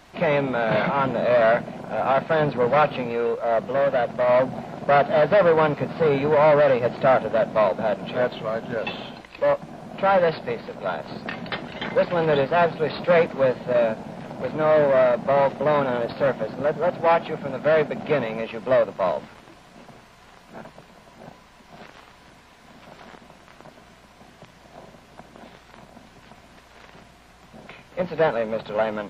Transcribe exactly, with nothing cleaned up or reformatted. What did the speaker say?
Came uh, on the air. Uh, our friends were watching you uh, blow that bulb, but as everyone could see, you already had started that bulb, hadn't you? That's right, yes. Well, try this piece of glass. This one that is absolutely straight with uh, with no uh, bulb blown on its surface. Let, let's watch you from the very beginning as you blow the bulb. Incidentally, Mister Lehman,